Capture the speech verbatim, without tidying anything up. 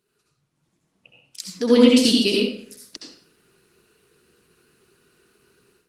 तो बोली ठीक है।